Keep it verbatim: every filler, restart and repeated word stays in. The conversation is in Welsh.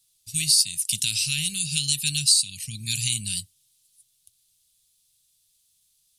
pwysydd gyda haen o hylif ynyso rhwng yr haenau.